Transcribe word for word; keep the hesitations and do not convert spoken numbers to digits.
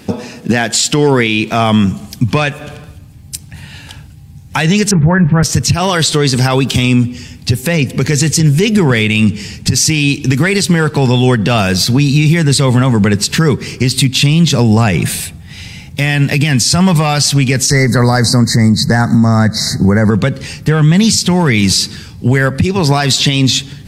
that story. Um, but I think it's important for us to tell our stories of how we came to faith, because it's invigorating to see the greatest miracle the Lord does. We, you hear this over and over, but it's true, is to change a life. And again, some of us, we get saved, our lives don't change that much, whatever. But there are many stories where people's lives change